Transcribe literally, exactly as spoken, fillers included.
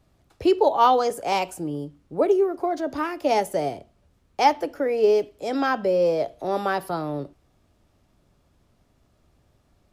People always ask me, where do you record your podcast at? At the crib, in my bed, on my phone.